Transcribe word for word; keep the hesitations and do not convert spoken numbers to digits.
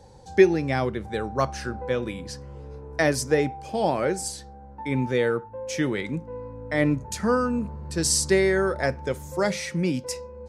spilling out of their ruptured bellies as they pause in their chewing and turn to stare at the fresh meat